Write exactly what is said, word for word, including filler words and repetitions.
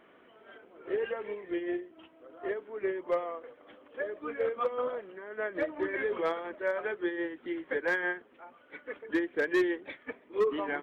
Ebube, Ebuleba, Ebuleba, Nana, Nebeleba, Talabe, Titana, Desane,